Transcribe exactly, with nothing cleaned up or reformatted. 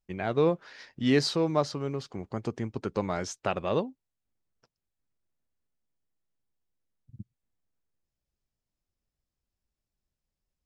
Combinado. ¿Y eso más o menos como cuánto tiempo te toma? ¿Es tardado?